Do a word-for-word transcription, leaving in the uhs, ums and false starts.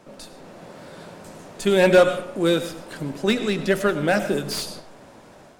to end up with completely different methods